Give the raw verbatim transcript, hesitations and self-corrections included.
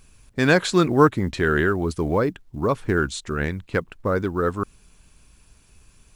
An excellent working terrier was the white, rough-haired strain kept by the Reverend